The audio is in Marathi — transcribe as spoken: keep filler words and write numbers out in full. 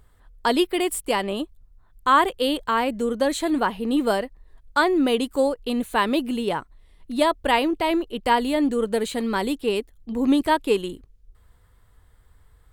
अलीकडेच त्याने आरएआय दूरदर्शन वाहिनीवर अन मेडिको इन फॅमिग्लिया या प्राईम टाईम इटालियन दूरदर्शन मालिकेत भूमिका केली.